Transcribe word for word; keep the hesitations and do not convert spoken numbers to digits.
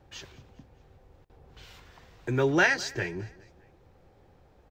And the last thing